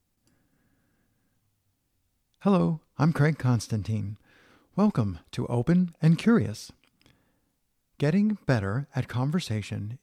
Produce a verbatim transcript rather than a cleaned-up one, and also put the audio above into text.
Hello, I'm Craig Constantine. Welcome to Open and Curious. Getting better at conversation